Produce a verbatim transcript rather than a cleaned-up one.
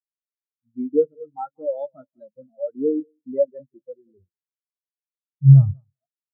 Video suppose माझं of असलं पण audio is clear then paper will.